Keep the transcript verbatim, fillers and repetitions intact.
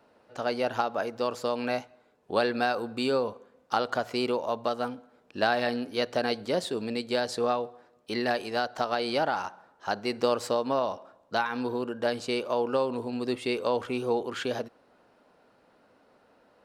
تغير هاب أي دور صونة والماء بيو الكثير أبدا لا يتنجس من نجاسه إلا إذا تغير هذه الدور صومه طعمه ردان شيء أو لونه مذوب شيء أو ريحه أرشي